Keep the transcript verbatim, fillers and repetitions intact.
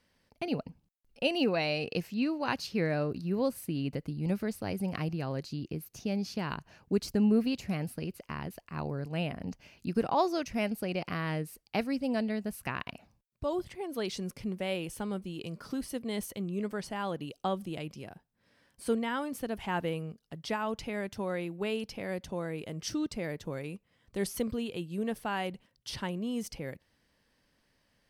anyone. Anyway, if you watch Hero, you will see that the universalizing ideology is 天下, which the movie translates as our land. You could also translate it as everything under the sky. Both translations convey some of the inclusiveness and universality of the idea. So now instead of having a Zhao territory, Wei territory, and Chu territory, there's simply a unified Chinese territory.